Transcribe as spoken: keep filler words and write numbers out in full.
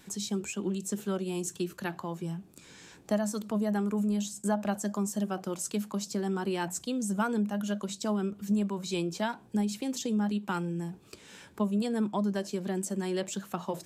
się przy ulicy Floriańskiej w Krakowie. Teraz odpowiadam również za prace konserwatorskie w Kościele Mariackim, zwanym także Kościołem Wniebowzięcia Najświętszej Marii Panny. Powinienem oddać je w ręce najlepszych fachowców